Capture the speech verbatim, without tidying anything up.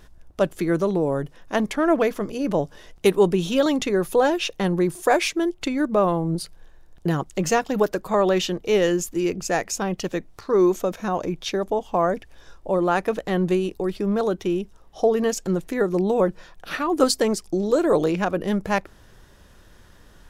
But fear the Lord, and turn away from evil. It will be healing to your flesh and refreshment to your bones. Now, exactly what the correlation is, the exact scientific proof of how a cheerful heart, or lack of envy, or humility, holiness, and the fear of the Lord, how those things literally have an impact.